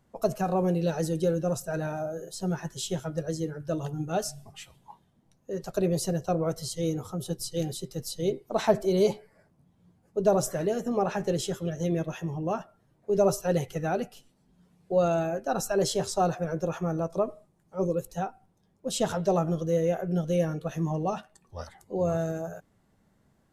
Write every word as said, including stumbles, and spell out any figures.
وقد كرمني الله عز وجل ودرست على سماحة الشيخ عبد العزيز بن عبد الله بن باز ما شاء الله تقريبا سنة أربعة وتسعين وخمسة وتسعين وستة وتسعين. رحلت إليه ودرست عليه، ثم رحلت إلى الشيخ ابن عثيمين رحمه الله ودرست عليه كذلك، ودرست على الشيخ صالح بن عبد الرحمن الأطرم عضو الإفتاء، والشيخ عبد الله بن غديان رحمه الله. الله يرحمه.